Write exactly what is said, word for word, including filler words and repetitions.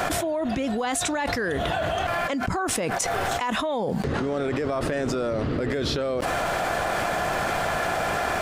for Big West record and perfect at home. We wanted to give our fans a, a good show.